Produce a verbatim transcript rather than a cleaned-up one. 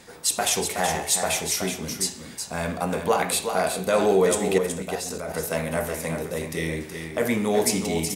special care, special treatment, um, and the blacks, uh, they'll always be given the best of everything and everything that they do. Every naughty deed